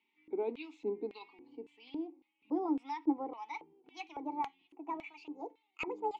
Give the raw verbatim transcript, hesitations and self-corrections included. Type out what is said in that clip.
Родился Эмпедокл в Сицилии. Был он знатного рода. Дед его держал скаковых лошадей. Обычно, если